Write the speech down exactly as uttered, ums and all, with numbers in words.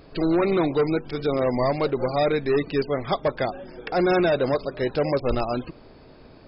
tun wannan gwamnati ta janar Muhammadu Buhari da yake son haɓaka ƙanana da matsakaitan masana'antu